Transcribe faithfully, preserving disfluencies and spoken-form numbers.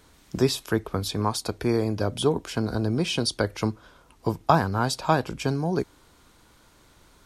This frequency must appear in the absorption and emission spectrum of ionized hydrogen molecules.